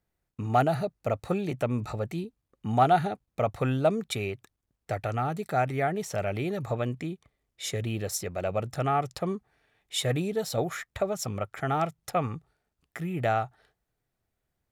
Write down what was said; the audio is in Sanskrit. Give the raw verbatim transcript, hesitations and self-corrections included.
मनः प्रफुल्लितं भवति मनः प्रफुल्लं चेत् तटनादिकार्याणि सरलेण भवन्ति शरीरस्य बलवर्धनार्थं शरीरसौष्ठवसंरक्षणार्थं क्रीडा